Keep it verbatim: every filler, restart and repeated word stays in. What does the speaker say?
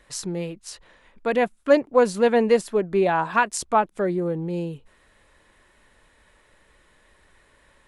mates. But if Flint was living, this would be a hot spot for you and me.